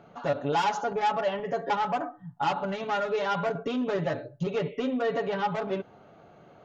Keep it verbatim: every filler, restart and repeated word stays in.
तक, लास्ट तक यहाँ पर एंड तक, कहां पर आप नहीं मानोगे, यहाँ पर तीन बजे तक, ठीक है, तीन बजे तक यहाँ पर